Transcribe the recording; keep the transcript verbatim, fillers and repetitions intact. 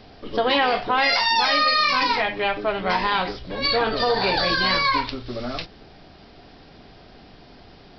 So we have a private contractor out front of our house doing toll gate right now.